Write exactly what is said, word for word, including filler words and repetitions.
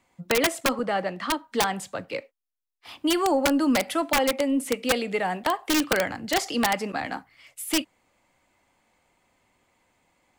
ಬೆಳೆಸಬಹುದಾದಂತಹ plants ಬಗ್ಗೆ. ನೀವು ಒಂದು ಮೆಟ್ರೋಪಾಲಿಟನ್ ಸಿಟಿಯಲ್ಲಿ ಇದ್ದೀರಾ ಅಂತ ತಿಳ್ಕೊಳ್ಳೋಣ. ಜಸ್ಟ್ ಇಮ್ಯಾಜಿನ್ ಮಾಡೋಣ. ಸಿ